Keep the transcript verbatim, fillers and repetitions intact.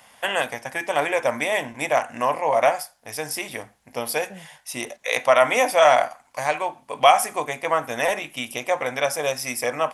En la que está escrito en la Biblia también, mira, no robarás, es sencillo. Entonces, Sí. si eh, para mí, o sea, es algo básico que hay que mantener y que, que hay que aprender a hacer, es decir, ser una